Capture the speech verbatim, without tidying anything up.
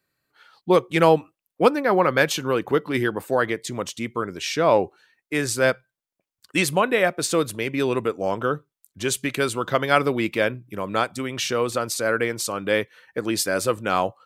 Look, you know, one thing I want to mention really quickly here before I get too much deeper into the show is that these Monday episodes may be a little bit longer just because we're coming out of the weekend. You know, I'm not doing shows on Saturday and Sunday, at least as of now.